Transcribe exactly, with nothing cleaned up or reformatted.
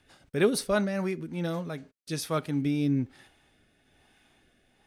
But it was fun, man. We, you know, like just fucking being